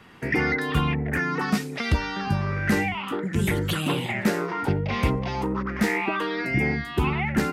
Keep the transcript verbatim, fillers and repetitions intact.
Weekend.